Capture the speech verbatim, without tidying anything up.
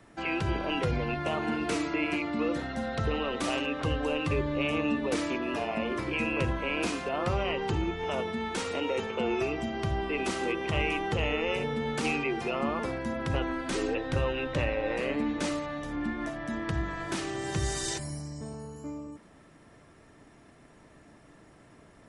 Chứ anh đợi nhận tâm đêm đi bước, trong lòng anh không quên được em và chìm mãi yêu mình em, đó là thứ thật. Anh đã thử tìm người thay thế, nhưng điều đó thật sự không thể.